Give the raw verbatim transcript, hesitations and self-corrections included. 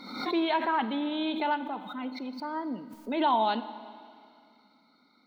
ดีอากาศดีกำลังแบบไฮซีซั่นไม่ร้อน